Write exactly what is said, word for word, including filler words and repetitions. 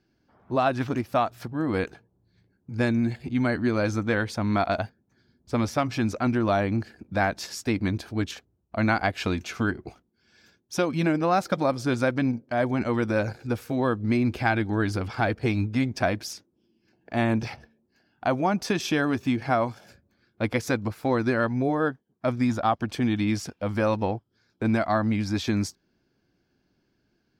logically thought through it, then you might realize that there are some uh, some assumptions underlying that statement which are not actually true. So, you know, in the last couple episodes, I've been I went over the the four main categories of high-paying gig types, and I want to share with you how, like I said before, there are more of these opportunities available than there are musicians.